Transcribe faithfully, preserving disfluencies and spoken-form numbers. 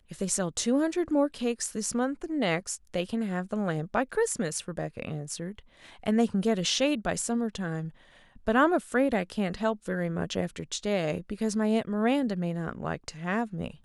If they sell two hundred more cakes this month and next, they can have the lamp by Christmas, Rebecca answered, and they can get a shade by summertime. But I'm afraid I can't help very much after today, because my Aunt Miranda may not like to have me.